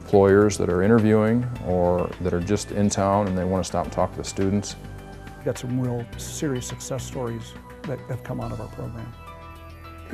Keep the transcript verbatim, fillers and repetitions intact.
Employers that are interviewing or that are just in town and they want to stop and talk to the students. We've got some real serious success stories that have come out of our program.